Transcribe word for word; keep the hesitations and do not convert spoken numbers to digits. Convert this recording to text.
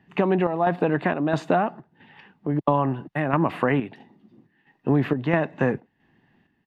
come into our life that are kind of messed up, we're going, man, I'm afraid. And we forget that